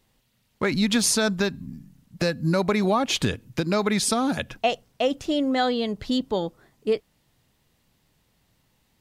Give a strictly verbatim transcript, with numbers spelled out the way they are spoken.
Wait, you just said that that nobody watched it, that nobody saw it. A- eighteen million people. It.